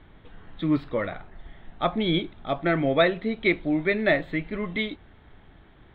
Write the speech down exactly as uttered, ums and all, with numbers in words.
Choose করা। আপনি আপনার মোবাইল থেকে পূর্বের ন্যায় সিকিউরিটি